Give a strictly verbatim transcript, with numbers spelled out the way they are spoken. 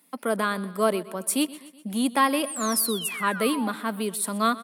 प्रदान गरेपछि गीताले आँसु झार्दै महावीरसँग